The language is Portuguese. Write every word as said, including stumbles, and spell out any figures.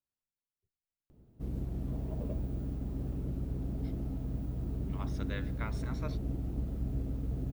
Nossa, deve ficar sensacional.